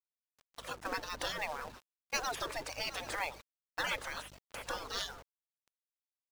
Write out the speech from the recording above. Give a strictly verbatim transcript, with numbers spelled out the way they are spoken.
Took them into the dining room, gave them something to eat and drink. Then I dressed, stole down.